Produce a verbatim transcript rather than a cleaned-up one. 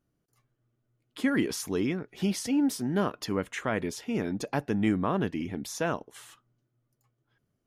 Curiously, he seems not to have tried his hand at the new monody himself.